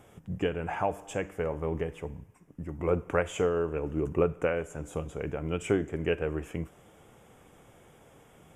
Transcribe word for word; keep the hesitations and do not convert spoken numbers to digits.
get a health check. They'll, they'll get your, your blood pressure, they'll do a blood test and so on. So I'm not sure you can get everything